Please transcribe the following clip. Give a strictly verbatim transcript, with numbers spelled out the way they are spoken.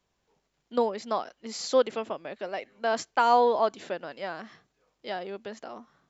No, it's not. It's so different from American. Like the style all different one. Ya, ya, European style.